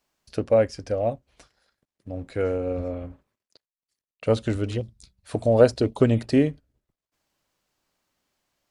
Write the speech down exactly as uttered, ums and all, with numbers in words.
n'existe pas, et cetera. Donc, euh, tu vois ce que je veux dire? Il faut qu'on reste connecté.